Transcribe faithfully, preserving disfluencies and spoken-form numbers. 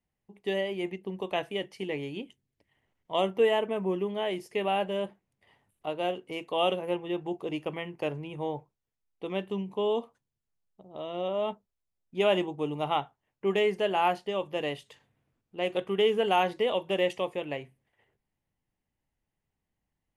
Book जो है ये भी तुमको काफ़ी अच्छी लगेगी। और तो यार मैं बोलूँगा इसके बाद अगर एक और अगर मुझे बुक रिकमेंड करनी हो तो मैं तुमको अ, ये वाली बुक बोलूँगा, हाँ। Today is the last day of the rest, like today is the last day of the rest of your life.